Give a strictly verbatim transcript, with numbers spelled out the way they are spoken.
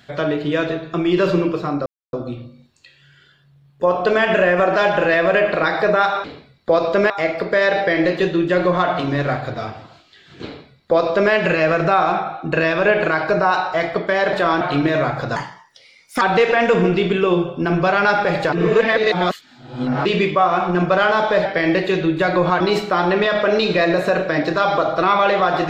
लिखी है, उम्मीद है तुहानूं पसंद आऊगी। पुत्त मैं ड्राइवर दा, ड्राइवर ट्रक दा, पुत्त मैं एक पैर पिंड च दूजा गुवाहाटी में रखदा। पुत्त मैं ड्राइवर दा, ड्राइवर ट्रक दा, एक पैर चांटी में रखदा। साडे पिंड हुंदी बिल्लो नंबराना पहचान बीबा नंबराना पिंड च दूजा गुवाहाटी। सतानवे पन्नी गैल सरपंच दा, बत्तरां वाले वजदे